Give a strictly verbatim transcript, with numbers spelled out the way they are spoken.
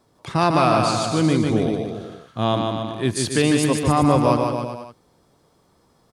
Palma swimming pool. Um, it's Spain's La Palma